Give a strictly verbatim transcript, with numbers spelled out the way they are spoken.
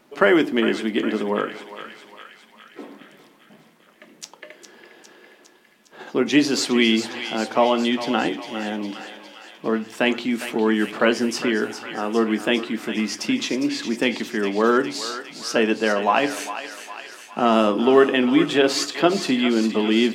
Pray with me as we get into the Word. Lord Jesus, we uh, call on you tonight, and Lord, thank you for your presence here. Uh, Lord, we thank you for these teachings. We thank you for your words. Say that they are life. Uh, Lord, and we just come to you and believe